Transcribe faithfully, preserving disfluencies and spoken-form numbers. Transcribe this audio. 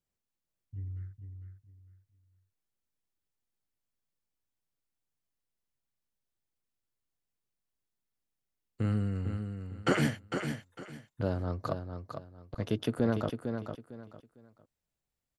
うん、うん、うん。だからなんか、結局なんか、